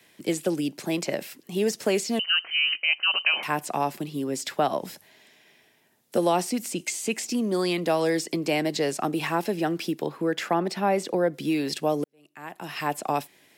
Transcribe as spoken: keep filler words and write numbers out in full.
is the lead plaintiff. He was placed in a hats off when he was twelve. The lawsuit seeks sixty million dollars in damages on behalf of young people who were traumatized or abused while living at a hats off.